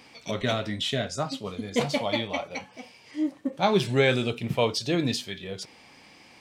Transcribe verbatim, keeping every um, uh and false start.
or guarding sheds. That's what it is. That's why you like them. I was really looking forward to doing this video.